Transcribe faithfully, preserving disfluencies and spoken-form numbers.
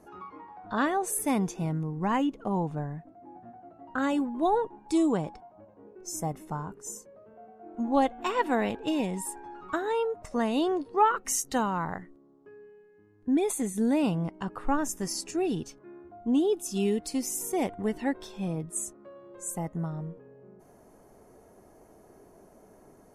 I'll send him right over." "I won't do it," said Fox. "Whatever it is, I'm playing rock star. Missus Ling across the street needs you to sit with her kids," said Mom.